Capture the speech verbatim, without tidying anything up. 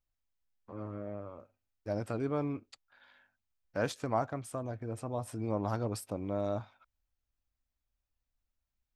آه يعني تقريبا عشت معاه كام سنة كده، سبع سنين ولا حاجة بستناه.